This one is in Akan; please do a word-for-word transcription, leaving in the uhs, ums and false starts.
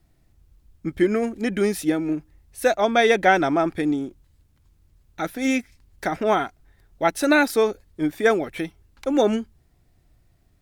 mpenu ne dunsia mu sɛ ɔmmɛyɛ Ghana mampanin. Afei ka ho a, watena so mfe nwɔtwe. Mmom,